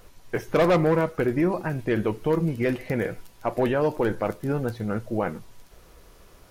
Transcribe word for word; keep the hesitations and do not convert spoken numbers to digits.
Estrada Mora perdió ante el doctor Miguel Jenner, apoyado por el Partido Nacional Cubano.